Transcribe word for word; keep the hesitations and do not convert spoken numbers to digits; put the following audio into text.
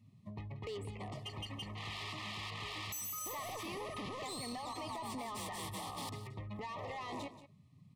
Base coat. Step two, get your Milk Makeup nail stencil. Wrap it around your